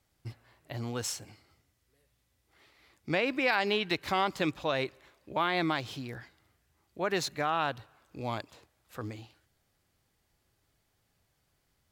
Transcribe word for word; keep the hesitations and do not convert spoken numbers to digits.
and listen. Maybe I need to contemplate, why am I here? What does God want for me?